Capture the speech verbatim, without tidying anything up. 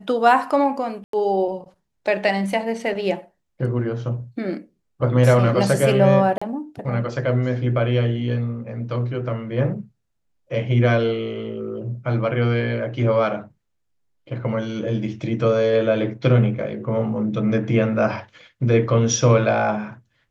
tú vas como con tus pertenencias de ese día. Qué curioso. Mm, Pues mira, una sí, no cosa sé que a si mí lo me, haremos, una pero cosa que a mí me fliparía allí en, en Tokio también es ir al, al barrio de Akihabara, que es como el, el distrito de la electrónica, y como un montón de tiendas de consolas,